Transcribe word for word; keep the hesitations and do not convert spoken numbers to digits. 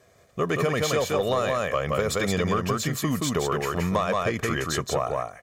They're becoming self-reliant by investing in emergency food storage from My Patriot Supply.